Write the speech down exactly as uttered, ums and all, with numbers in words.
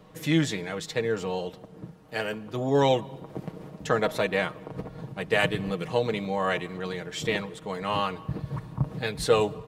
Fusing, I was ten years old, and the world turned upside down. My dad didn't live at home anymore. I didn't really understand what was going on. And so